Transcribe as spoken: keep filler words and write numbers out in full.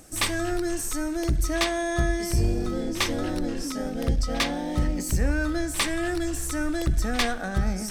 Summer, summertime. Summer, summer, summertime. Summer, summer, summertime.